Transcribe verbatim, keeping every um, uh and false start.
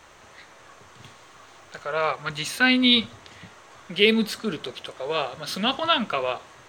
だから、まあ、実際にゲーム作る時とかは、まあ、スマホなんかは